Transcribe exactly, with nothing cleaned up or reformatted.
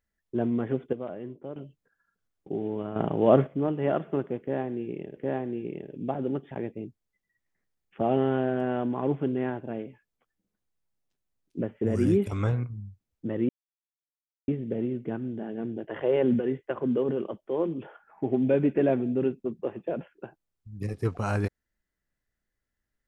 لما شفت بقى انتر و... وارسنال. هي ارسنال كده كده يعني كده يعني بعد ماتش حاجه تاني، فانا معروف ان هي هتريح. بس باريس وكمان باريس باريس جامده جامده. تخيل باريس تاخد دوري الابطال ومبابي طلع من دور ال ستاشر. دي هتبقى